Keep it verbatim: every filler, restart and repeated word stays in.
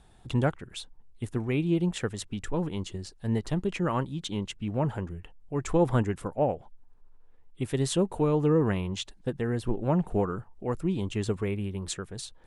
Conductors. If the radiating surface be twelve inches and the temperature on each inch be one hundred, or twelve hundred for all. If it is so coiled or arranged that there is but one quarter, or three inches of radiating surface,